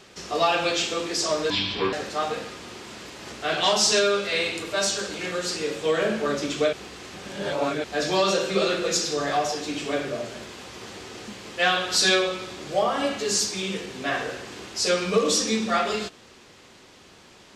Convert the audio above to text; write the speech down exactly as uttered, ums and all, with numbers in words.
a lot of which focus on this topic. I'm also a professor at the University of Florida, where I teach web, as well as a few other places where I also teach web development. Now, so why does speed matter? So most of you probably